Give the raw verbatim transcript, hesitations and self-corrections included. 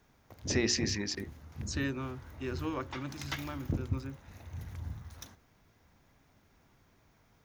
Sí, sí, sí, sí. Sí, no, y eso actualmente sí es un mame, entonces no sé.